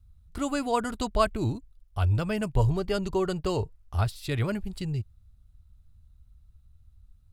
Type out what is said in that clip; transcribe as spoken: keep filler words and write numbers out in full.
Microwave ఆర్డర్తో పాటు అందమైన బహుమతి అందుకోవడంతో ఆశ్చర్యమనిపించింది.